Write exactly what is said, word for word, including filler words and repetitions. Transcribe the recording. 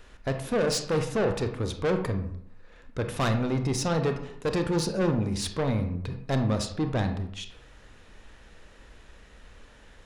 At first they thought it was broken, but finally decided that it was only sprained and must be bandaged.